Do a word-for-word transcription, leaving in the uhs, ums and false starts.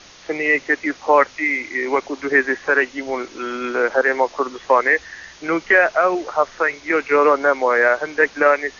سنیەکەتی پارتی وەکو دوهێزی سەرەکی بوون هەرێما کوردستانê نوکە ئەو هەفسەنگیە جارا نەمایە هەندێک لانێ